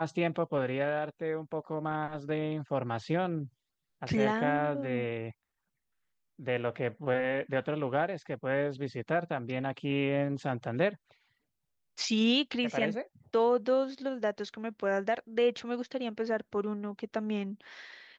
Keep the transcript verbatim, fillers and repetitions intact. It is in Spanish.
más tiempo, podría darte un poco más de información acerca Claro. de, de lo que puede, de otros lugares que puedes visitar también aquí en Santander. Sí, ¿Te Cristian, parece? todos los datos que me puedas dar. De hecho, me gustaría empezar por uno que también